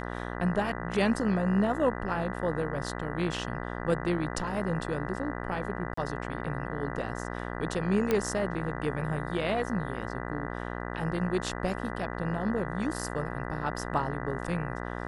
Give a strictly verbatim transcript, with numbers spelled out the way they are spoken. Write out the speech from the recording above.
and that gentleman never applied for their restoration, but they retired into a little private repository in an old desk, which Amelia Sedley had given her years and years ago, and in which Becky kept a number of useful and perhaps valuable things.